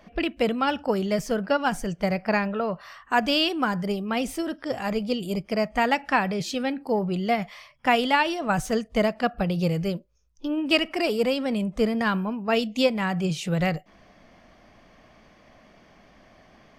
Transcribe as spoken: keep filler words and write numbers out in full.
இப்படி பெருமாள் கோயிலில் சொர்க்கவாசல் திறக்கிறாங்களோ அதே மாதிரி மைசூருக்கு அருகில் இருக்கிற தலக்காடு சிவன் கோவிலில் கைலாய வாசல் திறக்கப்படுகிறது. இங்க இருக்கிற இறைவனின் திருநாமம் வைத்தியநாதேஸ்வரர்.